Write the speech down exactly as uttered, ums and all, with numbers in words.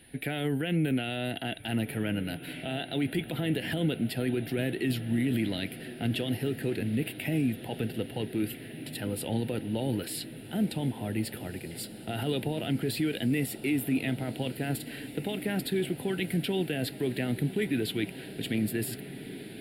Karenina, Anna Karenina. Uh, we peek behind the helmet and tell you what Dredd is really like, and John Hillcoat and Nick Cave pop into the pod booth to tell us all about Lawless and Tom Hardy's cardigans. Uh, hello pod, I'm Chris Hewitt, and this is the Empire Podcast, the podcast whose recording control desk broke down completely this week, which means this is